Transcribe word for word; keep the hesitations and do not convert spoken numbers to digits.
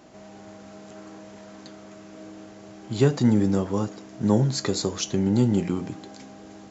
я то не виноват но он сказал что меня не любит